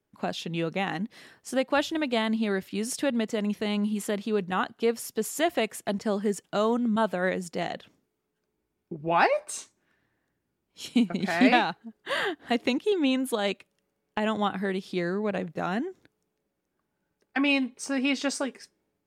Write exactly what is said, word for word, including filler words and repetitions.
question you again. So they question him again. He refuses to admit to anything. He said he would not give specifics until his own mother is dead. What? Okay. Yeah. I think he means like, I don't want her to hear what I've done. I mean, so he's just like